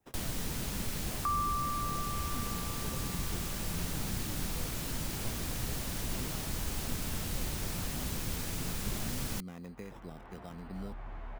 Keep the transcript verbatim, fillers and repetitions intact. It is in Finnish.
Ensimmäinen Tesla, joka niinku mut